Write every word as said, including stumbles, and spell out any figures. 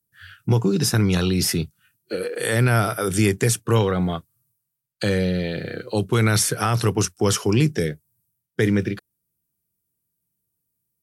Μου ακούγεται σαν μια λύση ένα διετές πρόγραμμα ε, όπου ένας άνθρωπος που ασχολείται περιμετρικά